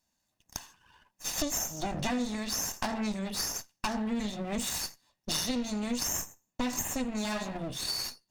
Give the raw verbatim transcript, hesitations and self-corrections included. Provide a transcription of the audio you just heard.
fils de Gaius Annius Anullinus Geminus Persenianus.